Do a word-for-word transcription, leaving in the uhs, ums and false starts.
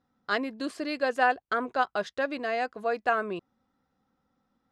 आनी दुसरी गजाल आमकां अष्टविनायक वयता आमी